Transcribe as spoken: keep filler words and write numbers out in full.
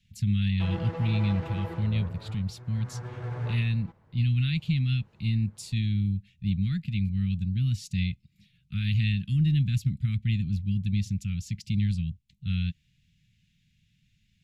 to my uh, upbringing in California with extreme sports. And, you know, when I came up into the marketing world in real estate, I had owned an investment property that was willed to me since I was sixteen years old. Uh,